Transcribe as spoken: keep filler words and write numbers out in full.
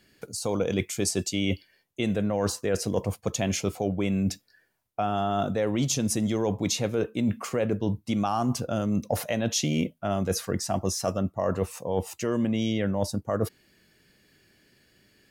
solar electricity. In the north, there's a lot of potential for wind. Uh, there are regions in Europe which have an incredible demand um, of energy. Uh, that's, for example, southern part of, of Germany or northern part of